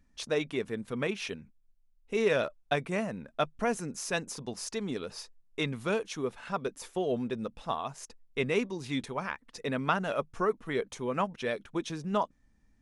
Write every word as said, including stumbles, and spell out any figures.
they give information. Here, again, a present sensible stimulus, in virtue of habits formed in the past, enables you to act in a manner appropriate to an object which is not